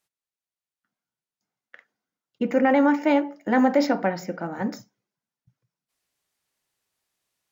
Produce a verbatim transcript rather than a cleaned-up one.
I tornarem a fer la mateixa operació que abans.